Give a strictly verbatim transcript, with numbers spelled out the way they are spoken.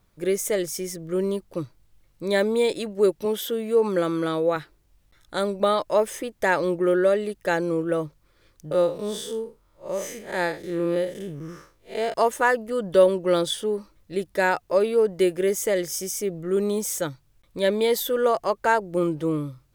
Celsius bruniku. Nyamie ibuekunsu yo mlamlawa. Angban ofita unglololi kanulo. Do unsu ofita iluedu. E ofaju donglansu lika oyo degré Celsius blunisan. Nyamie sulo oka gbundun.